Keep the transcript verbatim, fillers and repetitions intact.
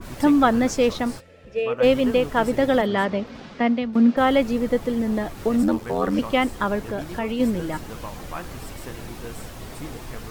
യുദ്ധം വന്ന ശേഷം ജയദേവിന്റെ കവിതകളല്ലാതെ തന്റെ മുൻകാല ജീവിതത്തിൽ നിന്ന് ഒന്നും ഓർമ്മിക്കാൻ അവൾക്ക് കഴിയുന്നില്ല.